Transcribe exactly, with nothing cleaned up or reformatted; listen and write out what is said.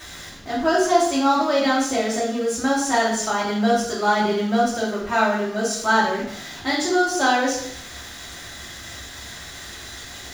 and protesting all the way downstairs that he was most satisfied and most delighted and most overpowered and most flattered, and to Osiris